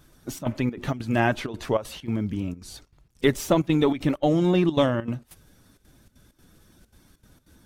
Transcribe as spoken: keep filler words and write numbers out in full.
something that comes natural to us human beings. It's something that we can only learn